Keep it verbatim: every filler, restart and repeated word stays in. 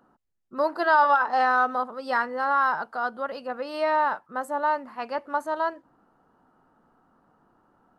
ممكن أ- آه، مف- يعني انا كأدوار ايجابية مثلا حاجات مثلا